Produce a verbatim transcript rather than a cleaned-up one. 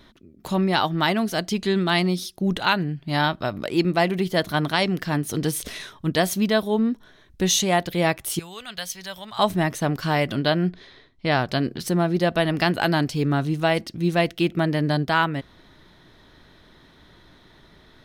kommen ja auch Meinungsartikel, meine ich, gut an, ja, eben weil du dich da dran reiben kannst und das, und das wiederum beschert Reaktion und das wiederum Aufmerksamkeit und dann, ja, dann sind wir wieder bei einem ganz anderen Thema. Wie weit, wie weit geht man denn dann damit?